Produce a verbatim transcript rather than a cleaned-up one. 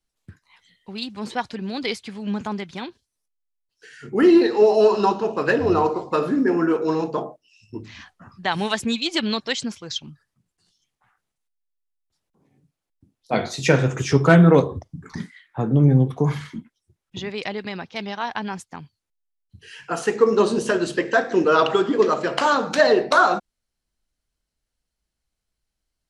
Oui, bonsoir tout le monde. Est-ce que vous m'entendez bien? Oui, on, on entend Pavel, on l'a encore pas vu, mais on l'entend. Да, мы вас не видим, но точно слышим. Так, сейчас я включу камеру. Одну минутку. Je vais allumer ma caméra un instant. C'est comme dans une salle de spectacle, on doit applaudir, on doit faire Pavel, Pavel.